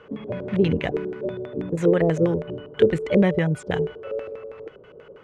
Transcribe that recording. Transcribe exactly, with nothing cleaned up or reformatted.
Weniger. So oder so, du bist immer für uns da.